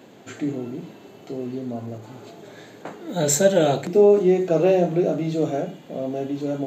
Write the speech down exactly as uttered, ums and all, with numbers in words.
पुष्टि होगी, तो ये मामला था सर। तो ये कर रहे हैं अभी जो है, मैं भी जो है